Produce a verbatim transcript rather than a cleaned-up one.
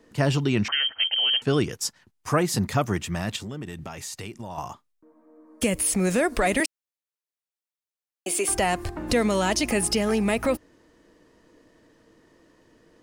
Casualty Insurance Affiliates. Price and coverage match limited by state law. Get smoother, brighter, easy step. Dermalogica's daily micro